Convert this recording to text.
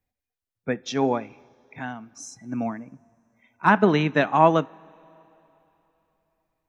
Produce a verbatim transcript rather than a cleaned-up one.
but joy comes in the morning. I believe that all of